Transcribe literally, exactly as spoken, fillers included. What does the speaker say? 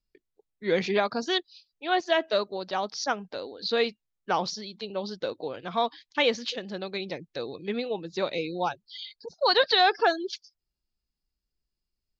语言学校，可是因为是在德国教上德文，所以老师一定都是德国人，然后他也是全程都跟你讲德文，明明我们只有 A 一， 可是我就觉得可能